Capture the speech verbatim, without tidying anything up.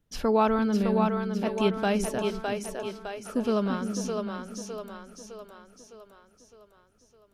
For water on the moon, for water on the moon, at the advice of the advice of Huvelaman.